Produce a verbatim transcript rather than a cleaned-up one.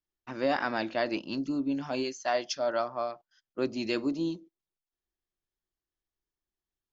عملکرد این دوربین‌های سرچاره‌ها رو دیده بودین؟